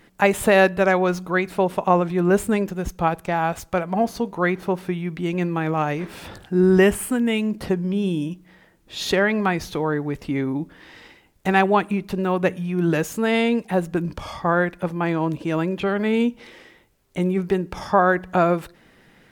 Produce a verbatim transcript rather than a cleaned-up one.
I said that I was grateful for all of you listening to this podcast, but I'm also grateful for you being in my life, listening to me, sharing my story with you. And I want you to know that you listening has been part of my own healing journey, and you've been part of